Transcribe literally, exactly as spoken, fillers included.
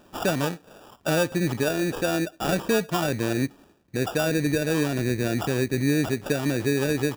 summer, Elections goes on October, decided to go on again, so to use it some as it